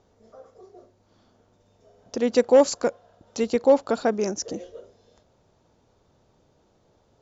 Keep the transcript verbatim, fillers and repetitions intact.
третьяковка хабенский